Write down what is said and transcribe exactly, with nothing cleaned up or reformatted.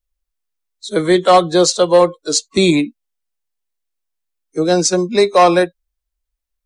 So if we talk just about the speed, you can simply call it